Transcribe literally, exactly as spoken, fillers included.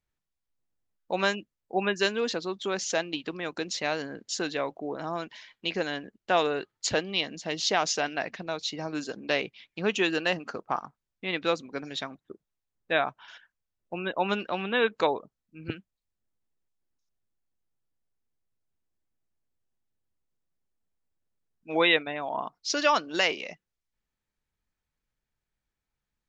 我们我们人如果小时候住在山里，都没有跟其他人社交过，然后你可能到了成年才下山来看到其他的人类，你会觉得人类很可怕，因为你不知道怎么跟他们相处。对啊，我们我们我们那个狗，嗯哼，我也没有啊，社交很累耶。